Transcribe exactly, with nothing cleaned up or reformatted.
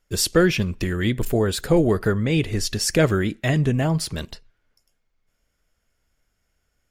dispersion theory before his co-worker made his discovery and announcement.